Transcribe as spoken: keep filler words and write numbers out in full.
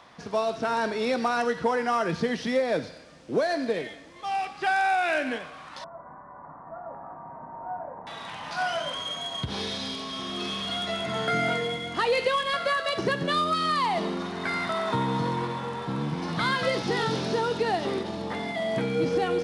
Of all time E M I recording artist. Here she is, Wendy Moulton. How you doing out there? Make some noise. Oh, you sound so good. You sound